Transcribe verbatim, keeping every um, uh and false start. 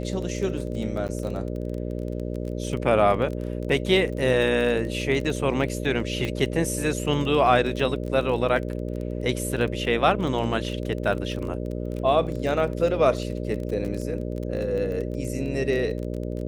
çalışıyoruz diyeyim ben sana. Süper abi. Peki ee, şey de sormak istiyorum. Şirketin size sunduğu ayrıcalıklar olarak ekstra bir şey var mı normal şirketler dışında? Abi yanakları var şirketlerimizin. Ee, izinleri